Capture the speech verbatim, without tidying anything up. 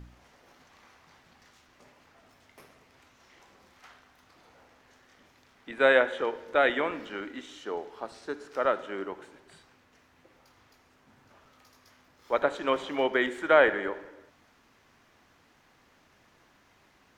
イザヤ書だいよんじゅういっ章はち節からじゅうろく節。私のしもべイスラエルよ、